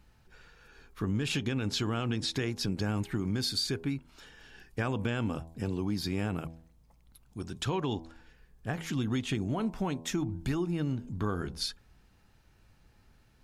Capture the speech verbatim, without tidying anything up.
From Michigan and surrounding states and down through Mississippi, Alabama, and Louisiana, with the total actually reaching one point two billion birds.